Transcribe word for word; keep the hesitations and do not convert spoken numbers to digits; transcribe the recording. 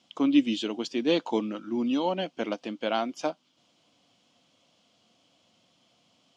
condivisero queste idee con l'Unione per la Temperanza